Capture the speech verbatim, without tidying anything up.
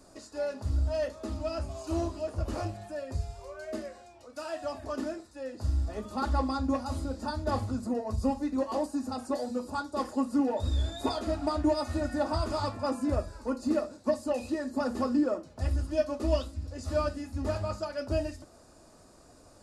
Ey, du hast zu, Größe fünfzig. Und sei doch vernünftig. Ey, fucker Mann, du hast eine Tanga-Frisur. Und so wie du aussiehst, hast du auch eine Fanta-Frisur. Fuck it, Mann, du hast dir die Haare abrasiert. Und hier wirst du auf jeden Fall verlieren. Es ist mir bewusst, ich höre diesen Rapper sagen, bin ich...